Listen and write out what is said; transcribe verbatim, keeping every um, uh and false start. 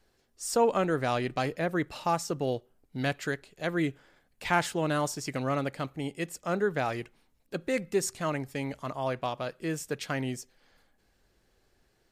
So undervalued by every possible metric, every cash flow analysis you can run on the company. It's undervalued. The big discounting thing on Alibaba is the Chinese